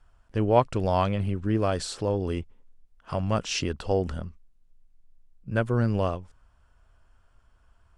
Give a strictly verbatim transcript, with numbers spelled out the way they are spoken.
They walked along, and he realized slowly how much she had told him. Never in love.